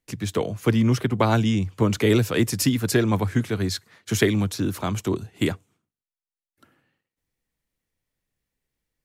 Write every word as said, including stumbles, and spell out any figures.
består. Fordi nu skal du bare lige på en skala fra et til ti fortælle mig, hvor hyklerisk Socialdemokratiet fremstod her.